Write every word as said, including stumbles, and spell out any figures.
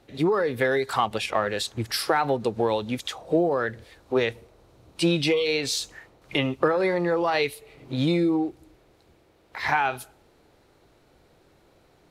You are a very accomplished artist. You've traveled the world. You've toured with D Js. And earlier in your life, you have